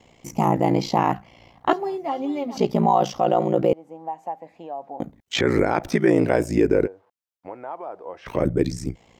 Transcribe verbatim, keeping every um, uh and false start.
کردن شهر. اما این دلیل نمیشه که ما آشغالامونو بریزیم وسط خیابون. چه ربطی به این قضیه داره؟ ما نباید آشغال بریزیم.